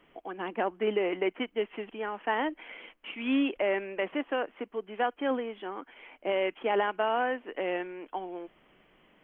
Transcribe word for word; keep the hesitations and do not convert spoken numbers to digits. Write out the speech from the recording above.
on a gardé le, le titre de Février en fête. Puis, euh, ben c'est ça, c'est pour divertir les gens. Euh, puis à la base, euh, on